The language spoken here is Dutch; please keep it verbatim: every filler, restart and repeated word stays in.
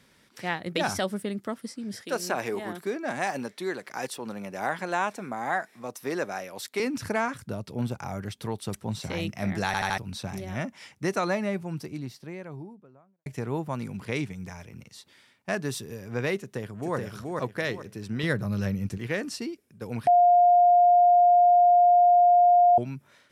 Ja, een beetje ja. self-fulfilling prophecy misschien. Dat zou heel ja. goed kunnen. Hè? En natuurlijk uitzonderingen daar gelaten. Maar wat willen wij als kind graag? Dat onze ouders trots op ons zijn Zeker. en blij met ons zijn. Ja. Hè? Dit alleen even om te illustreren hoe belangrijk de rol van die omgeving daarin is. Hè, dus uh, we weten tegenwoordig, tegenwoordig oké, okay, het is meer dan alleen intelligentie. De omgeving om